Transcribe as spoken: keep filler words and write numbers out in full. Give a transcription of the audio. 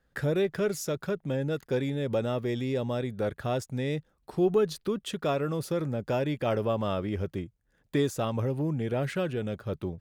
ખરેખર સખત મહેનત કરીને બનાવેલી અમારી દરખાસ્તને ખૂબ જ તુચ્છ કારણોસર નકારી કાઢવામાં આવી હતી, તે સાંભળવું નિરાશાજનક હતું.